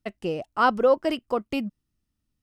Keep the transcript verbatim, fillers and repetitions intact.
ಆ ಬ್ರೋಕರಿಗ್ ಕೊಟ್ಟಿದ್